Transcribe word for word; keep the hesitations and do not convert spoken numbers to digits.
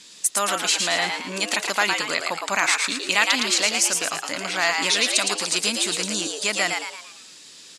to, żebyśmy nie traktowali tego jako porażki i raczej myśleli sobie o tym, że jeżeli w ciągu tych dziewięciu dni jeden